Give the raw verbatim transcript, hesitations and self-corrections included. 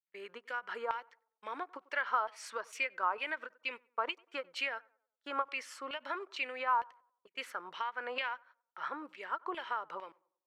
वेदिकाभयात् मम पुत्रः स्वस्य गायनवृत्तिं परित्यज्य किमपि सुलभं चिनुयात् इति सम्भावनया अहं व्याकुलः अभवम्।